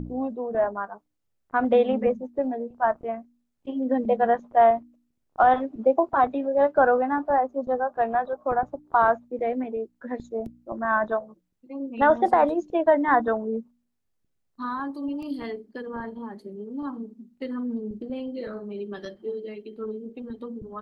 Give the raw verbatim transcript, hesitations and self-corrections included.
दूर दूर है हमारा, हम डेली बेसिस पे मिल नहीं पाते हैं, तीन घंटे का रास्ता है। और देखो पार्टी वगैरह करोगे ना तो ऐसी जगह करना जो थोड़ा सा पास भी रहे मेरे घर से, तो मैं आ जाऊंगी, अरे मैं नहीं, उससे मैं पहले ही स्टे करने आ जाऊंगी। हाँ तो मेरी हेल्प करवाने आ जाइए ना, फिर हम मिल भी लेंगे और मेरी मदद भी हो जाएगी थोड़ी, क्योंकि मैं तो बहुत